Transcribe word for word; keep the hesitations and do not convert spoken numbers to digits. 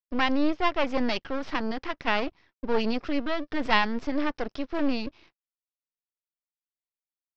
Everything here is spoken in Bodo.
मानि जागायजेननायखौ साननो थाखाय बयनिख्रुइबो गोजानसिन हाथरखिफोरनि